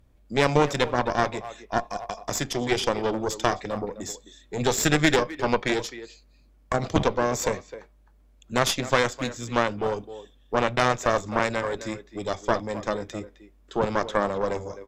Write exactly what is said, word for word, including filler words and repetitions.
Me and Monty the Baba argue a, a, a situation where we was talking about this. Him just see the video on my page and put up and say, Nasheen Fire speaks his mind about one of dancers minority with a fag mentality, Tony Matron or whatever.